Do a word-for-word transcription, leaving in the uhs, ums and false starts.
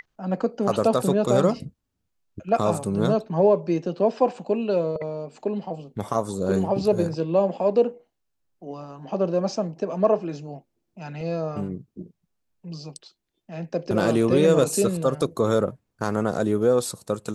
انا كنت بشتغل حضرتها في في دمياط القاهرة؟ عادي. اه، في لا دمياط. دمياط ما هو بتتوفر في كل في كل محافظة. محافظة، كل ايوه محافظة ايوه. بينزل لها محاضر، والمحاضر ده مثلا بتبقى مرة في الأسبوع. يعني هي مم. بالظبط. يعني أنت انا بتبقى بتاجي قليوبية بس مرتين. اخترت القاهرة، يعني انا قليوبية بس اخترت